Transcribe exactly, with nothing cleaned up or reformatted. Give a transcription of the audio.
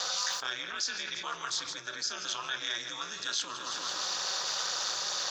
university departments இப்போ இந்த result சொன்னேன் இல்லையா, இது வந்து ஜஸ்ட் ஒரு